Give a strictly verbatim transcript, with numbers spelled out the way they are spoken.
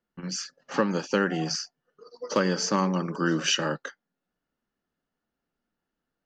From the thirties, play a song on Groove Shark.